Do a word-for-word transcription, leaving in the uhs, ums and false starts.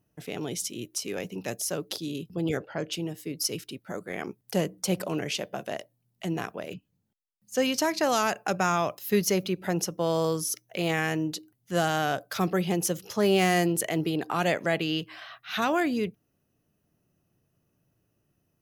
families to eat too. I think that's so key when you're approaching a food safety program, to take ownership of it in that way. So you talked a lot about food safety principles and the comprehensive plans and being audit ready. How are you